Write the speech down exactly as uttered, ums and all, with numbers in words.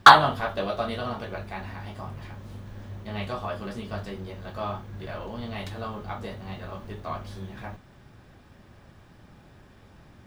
แน่นอนครับแต่ว่าตอนนี้เรากำลังปฏิบัติการหาให้ก่อนนะครับยังไงก็ขอให้คุณรัชนีกรใจเย็นแล้วก็เดี๋ยวยังไงถ้าเราอัปเดตยังไงเดี๋ยวเราติดต่อทีนะครับ